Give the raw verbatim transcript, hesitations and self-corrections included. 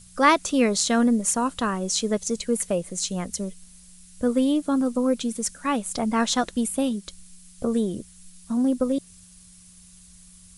Glad tears shone in the soft eyes she lifted to his face as she answered, "Believe on the Lord Jesus Christ, and thou shalt be saved. Believe, only believe."